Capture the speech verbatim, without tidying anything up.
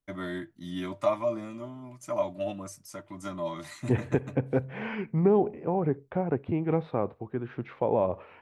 Weber, e eu tava lendo, sei lá, algum romance do século dezenove. Não, olha, cara, que engraçado, porque deixa eu te falar.